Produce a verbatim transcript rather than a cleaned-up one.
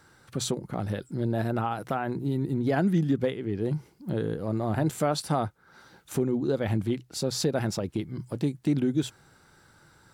person, Karl Hall, men han har, der er en, en, en jernvilje bagved det, ikke? Øh, og når han først har fundet ud af, hvad han vil, så sætter han sig igennem, og det, det lykkes.